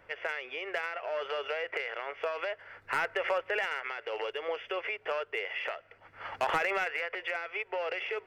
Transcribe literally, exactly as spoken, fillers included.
سنگین در آزادراه تهران ساوه حد فاصله احمدآباد مصطفی تا دهشاد. آخرین وضعیت جوی بارش